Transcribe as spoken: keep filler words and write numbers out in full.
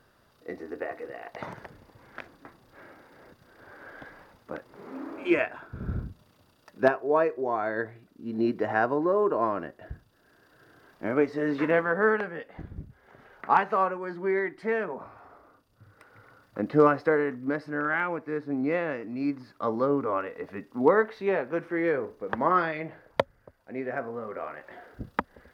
into the back of that. But yeah, that white wire, you need to have a load on it. Everybody says you never heard of it. I thought it was weird too, until I started messing around with this, and yeah, it needs a load on it. If it works, yeah, good for you. But mine, I need to have a load on it.